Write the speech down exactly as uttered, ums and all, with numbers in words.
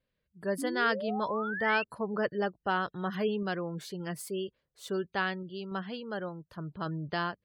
ꯘꯖꯅꯥꯒꯤ ꯃꯑꯣꯡꯗ ꯈꯣꯝꯒꯠꯂꯛꯄ ꯃꯍꯩ ꯃꯔꯣꯡꯁꯤꯡ ꯑꯁꯤ ꯁꯨꯜꯇꯥꯟꯒꯤ ꯃꯍꯩ ꯃꯔꯣꯡ ꯊꯝꯐꯝꯗ